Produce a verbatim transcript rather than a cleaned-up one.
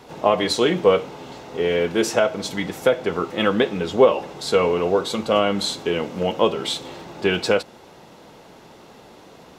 obviously, but uh, this happens to be defective or intermittent as well. So it'll work sometimes and it won't others. Did a test.